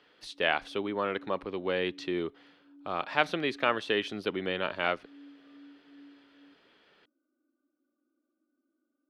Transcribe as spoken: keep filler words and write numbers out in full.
staff. So we wanted to come up with a way to uh, have some of these conversations that we may not have